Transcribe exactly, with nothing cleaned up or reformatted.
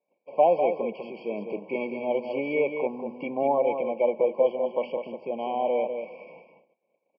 fase, come ci si sente? Pieni di energie, con timore che magari qualcosa non possa funzionare,